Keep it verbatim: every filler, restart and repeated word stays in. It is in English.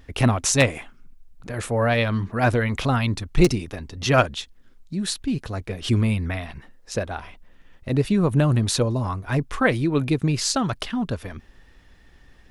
I cannot say. Therefore I am rather inclined to pity than to judge." "You speak like a humane man," said I, "and if you have known him so long, I pray you will give me some account of him."